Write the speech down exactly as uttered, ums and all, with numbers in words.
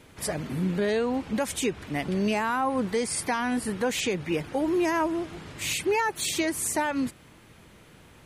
Był dowcipny, miał dystans do siebie, umiał śmiać się sam.